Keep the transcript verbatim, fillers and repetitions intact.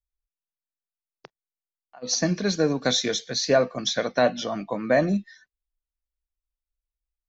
Als centres d'educació especial concertats o amb conveni,